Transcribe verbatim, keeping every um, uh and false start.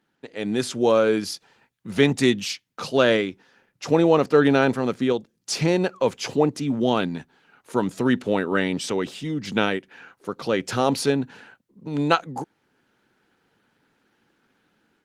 and this was vintage Klay, twenty-one of thirty-nine from the field, ten of twenty-one from three-point range. So a huge night for Klay Thompson. Not